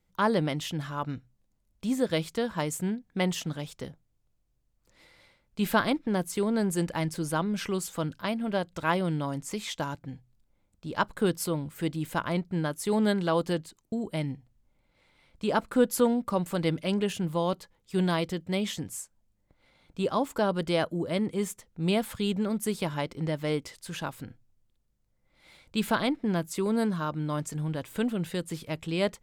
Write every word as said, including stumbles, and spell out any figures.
alle Menschen haben. Diese Rechte heißen Menschenrechte. Die Vereinten Nationen sind ein Zusammenschluss von hundertdreiundneunzig Staaten. Die Abkürzung für die Vereinten Nationen lautet U N. Die Abkürzung kommt von dem englischen Wort United Nations. Die Aufgabe der U N ist, mehr Frieden und Sicherheit in der Welt zu schaffen. Die Vereinten Nationen haben neunzehnhundertfünfundvierzig erklärt,